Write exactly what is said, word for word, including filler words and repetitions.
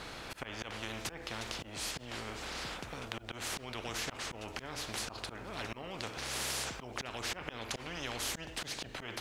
Pfizer-BioNTech, hein, qui est ici euh, de deux fonds de recherche européens, c'est une start-up allemande. Donc la recherche, bien entendu, et ensuite tout ce qui peut être